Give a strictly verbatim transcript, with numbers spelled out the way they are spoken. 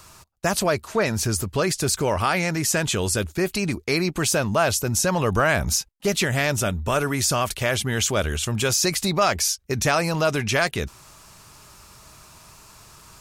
That's why Quince is the place to score high-end essentials at fifty to eighty percent less than similar brands. Get your hands on buttery soft cashmere sweaters from just sixty bucks, Italian leather jacket.